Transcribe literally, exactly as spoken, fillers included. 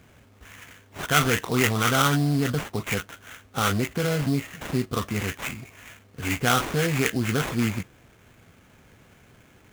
Stázek o jeho nadání je bezpočet a některé z nich si protiřečí. Říká se, že už ve svých